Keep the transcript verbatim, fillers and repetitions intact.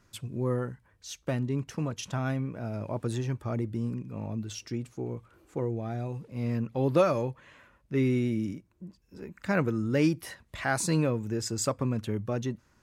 were spending too much time, uh, opposition party being on the street for, for a while. And although the kind of a late passing of this uh, supplementary budget